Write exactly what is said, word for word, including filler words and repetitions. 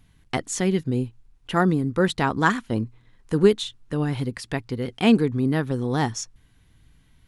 At sight of me, Charmian burst out laughing, the which, though I had expected it, angered me nevertheless.